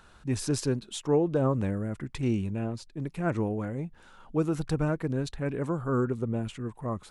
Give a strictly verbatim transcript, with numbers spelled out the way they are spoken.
The assistant strolled down there after tea and asked, in a casual way, whether the tobacconist had ever heard of the Master of Croxley.